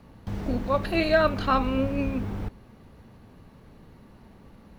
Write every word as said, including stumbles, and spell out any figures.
กูก็พยายามทำ